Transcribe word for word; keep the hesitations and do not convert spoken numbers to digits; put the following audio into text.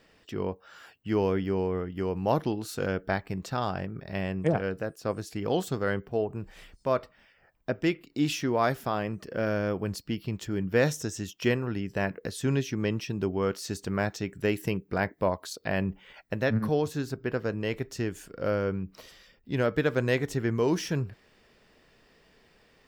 your your your your models uh, back in time, and yeah. uh, that's obviously also very important. But a big issue I find uh, when speaking to investors is generally that as soon as you mention the word systematic, they think black box, and and that mm-hmm. causes a bit of a negative, um, you know, a bit of a negative emotion.